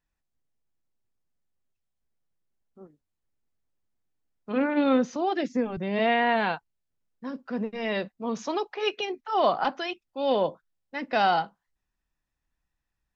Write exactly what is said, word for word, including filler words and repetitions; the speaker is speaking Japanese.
うん。うーん、そうですよね。なんかね、もうその経験と、あと一個、なんか、